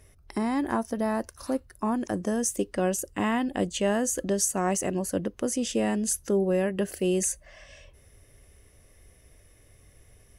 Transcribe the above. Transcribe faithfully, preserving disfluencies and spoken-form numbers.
And after that, click on the stickers and adjust the size and also the positions to where the face